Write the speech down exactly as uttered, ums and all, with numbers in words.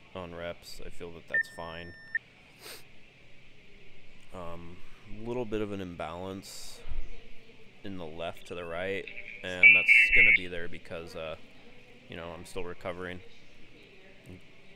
on reps. I feel that that's fine. Um, a little bit of an imbalance in the left to the right, and that's going to be there because, uh, you know, I'm still recovering.